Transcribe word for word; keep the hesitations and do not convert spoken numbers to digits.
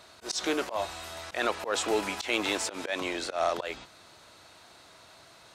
the schooner bar. And of course we'll be changing some venues uh, like